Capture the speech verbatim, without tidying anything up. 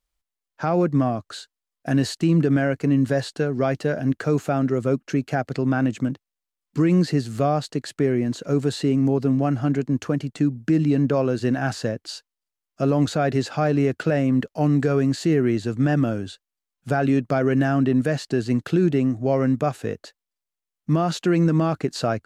Howard Marks, an esteemed American investor, writer, and co-founder of Oaktree Capital Management, brings his vast experience overseeing more than one hundred twenty-two billion dollars in assets, alongside his highly acclaimed ongoing series of memos, valued by renowned investors including Warren Buffett. Mastering the market cycle